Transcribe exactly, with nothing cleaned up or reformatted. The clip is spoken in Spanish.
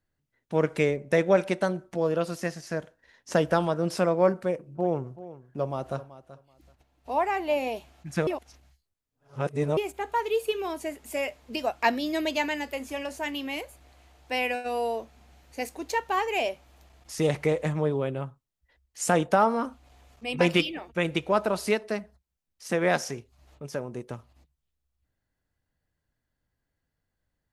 Porque da igual qué tan poderoso sea ese ser. Saitama de un solo golpe, ¡boom! Lo mata. ¡Órale! Se- Ay, no. Sí, está padrísimo. Se, se, digo, a mí no me llaman la atención los animes, pero se escucha padre. Sí, es que es muy bueno. Saitama Me veinte imagino. veinticuatro siete se ve así. Un segundito.